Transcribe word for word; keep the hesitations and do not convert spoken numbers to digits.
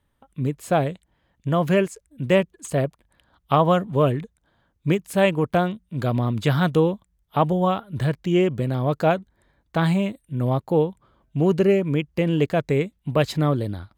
ᱢᱤᱛᱥᱟᱭ novels that shaped ᱟᱣᱟᱨ world ᱢᱤᱛᱥᱟᱭ ᱜᱚᱴᱟᱝ ᱜᱟᱢᱟᱢ ᱡᱟᱦᱟᱸ ᱫᱚ ᱟᱵᱚᱣᱟᱜ ᱫᱷᱟᱹᱨᱛᱤᱭ ᱵᱮᱱᱟᱣ ᱟᱠᱟᱫ ᱛᱟᱦᱮᱸ ᱱᱚᱣᱟ ᱠᱚ ᱢᱩᱫᱽᱨᱮ ᱢᱤᱫᱴᱮᱱ ᱞᱮᱠᱟᱛᱮ ᱵᱟᱪᱷᱱᱟᱣ ᱞᱮᱱᱟ ᱾